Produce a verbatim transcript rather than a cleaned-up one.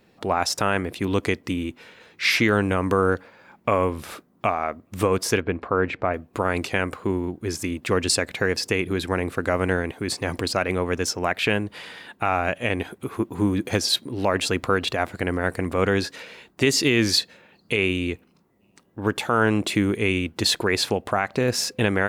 last time. If you look at the sheer number of uh, votes that have been purged by Brian Kemp, who is the Georgia Secretary of State, who is running for governor and who is now presiding over this election, uh, and who, who has largely purged African-American voters, this is a return to a disgraceful practice in America.